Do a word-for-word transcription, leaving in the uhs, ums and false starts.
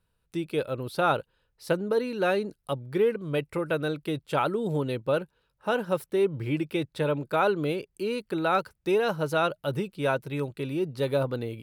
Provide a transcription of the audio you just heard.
के अनुसार Sunbury line upgrade metro tunnel के चालू होने पर हर हफ्ते भीड़ के चरमकाल में एक लाख तेरह हजार अधिक यात्रियों के लिए जगह बनेगी।